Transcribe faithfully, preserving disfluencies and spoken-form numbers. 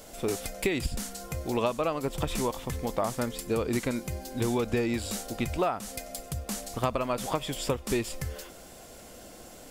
في الكيس، والغابره ما كتبقاش واقفه في مطعم، فهمتي؟ دابا اذا كان اللي هو دايز وكيطلع الغابره ما توقفش توصل في بيسي.